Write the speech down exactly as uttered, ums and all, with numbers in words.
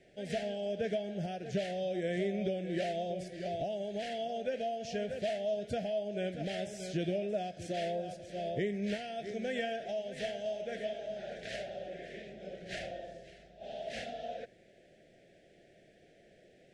زادگان هر جای این دنیاست آماده باشه فاتحان مسجد الاقصاست این نغمه آزادگان